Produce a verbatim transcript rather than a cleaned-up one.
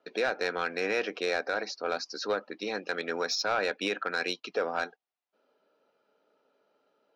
Peateema on energia- ja taristualaste suhete tihendamine U S A ja piirkonna riikide vahel.